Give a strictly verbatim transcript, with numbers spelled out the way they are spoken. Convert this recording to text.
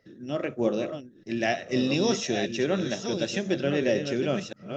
no recuerdo, la, el negocio de Chevron, la explotación petrolera de Chevron,